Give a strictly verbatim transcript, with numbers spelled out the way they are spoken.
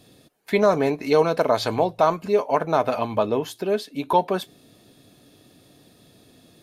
Finalment hi ha una terrassa molt àmplia ornada amb balustres i copes.